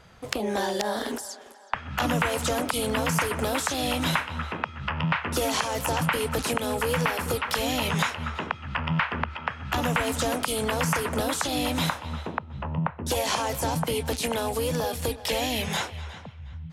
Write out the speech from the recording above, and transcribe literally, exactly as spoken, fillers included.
in my lungs. I'm a rave junkie, no sleep, no shame. Yeah, hearts off beat, but you know we love the game. I'm a rave junkie, no sleep, no shame. Yeah, hearts off beat, but you know we love the game.